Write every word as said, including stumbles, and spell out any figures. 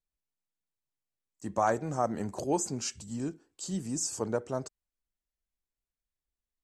Die beiden haben im großen Stil Kiwis von der Plantage